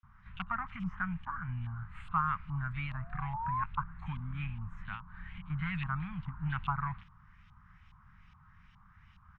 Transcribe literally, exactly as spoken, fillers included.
La parrocchia di Sant'Anna fa una vera e propria accoglienza ed è veramente una parrocchia